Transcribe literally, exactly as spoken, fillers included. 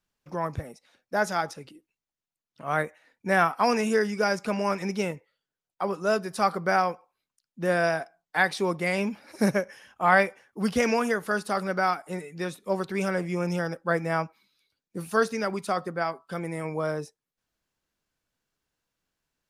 growing pains. That's how I took it. All right. Now, I want to hear you guys come on. And again, I would love to talk about the actual game. All right. We came on here first talking about, and there's over three hundred of you in here right now. The first thing that we talked about coming in was